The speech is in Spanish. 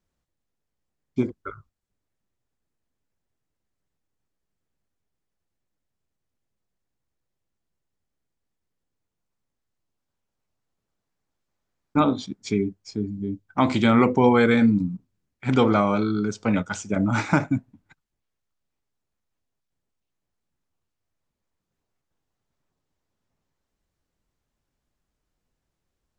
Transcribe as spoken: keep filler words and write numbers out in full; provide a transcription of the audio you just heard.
Sí, no, sí, sí, sí, sí. Aunque yo no lo puedo ver en, en doblado al español castellano.